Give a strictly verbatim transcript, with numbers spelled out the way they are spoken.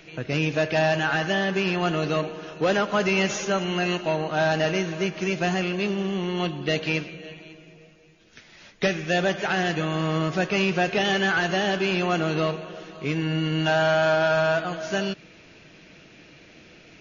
فكيف كان عذابي ونذر ولقد يسرنا القرآن للذكر فهل من مدكر كذبت عاد فكيف كان عذابي ونذر إنا أرسلنا